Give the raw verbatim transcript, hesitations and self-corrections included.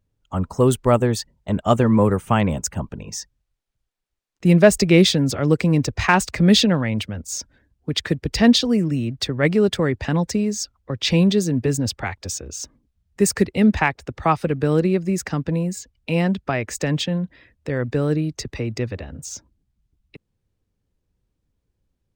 on Close Brothers and other motor finance companies. The investigations are looking into past commission arrangements, which could potentially lead to regulatory penalties or changes in business practices. This could impact the profitability of these companies and, by extension, their ability to pay dividends.